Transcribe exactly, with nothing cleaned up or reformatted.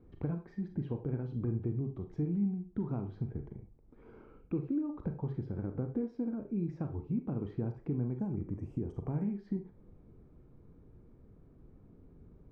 πράξεις της όπερας Μπενβενούτο Τσελίνι του Γάλλου συνθέτη. Το χίλια οκτακόσια σαράντα τέσσερα η εισαγωγή παρουσιάστηκε με μεγάλη επιτυχία στο Παρίσι